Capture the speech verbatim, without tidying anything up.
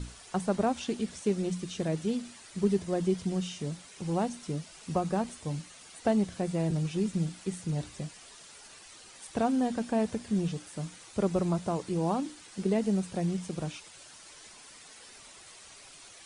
А собравший их все вместе чародей будет владеть мощью, властью, богатством, станет хозяином жизни и смерти. «Странная какая-то книжица», – пробормотал Иоанн, глядя на страницы брошюры.